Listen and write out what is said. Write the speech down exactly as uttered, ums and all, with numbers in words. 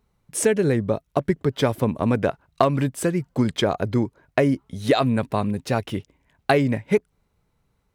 ꯑꯃ꯭ꯔꯤꯠꯁꯔꯗ ꯂꯩꯕ ꯑꯄꯤꯛꯄ ꯆꯥꯐꯝ ꯑꯃꯗ ꯑꯃ꯭ꯔꯤꯠꯁꯔꯤ ꯀꯨꯜꯆꯥ ꯑꯗꯨ ꯑꯩ ꯌꯥꯝꯅ ꯄꯥꯝꯅ ꯆꯥꯈꯤ꯫ ꯑꯩꯅ ꯍꯦꯛ